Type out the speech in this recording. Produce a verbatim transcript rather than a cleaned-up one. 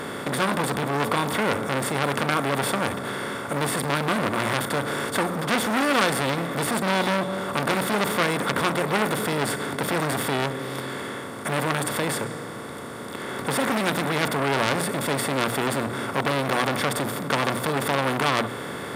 examples of people who have gone through it and see how they come out the other side. And this is my moment. I have to... So just realizing this is normal, I'm going to feel afraid, I can't get rid of the fears, the feelings of fear, and everyone has to face it. The second thing I think we have to realize in facing our fears and obeying God and trusting God and fully following God